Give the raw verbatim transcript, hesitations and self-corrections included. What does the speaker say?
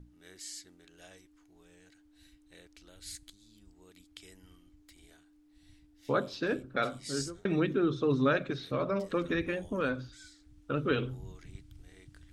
Vesse me lai puer et lascivo ricentia. Pode ser, cara. Eu joguei muito o Souls-like, só dá um toque aí que a gente conversa. Tranquilo.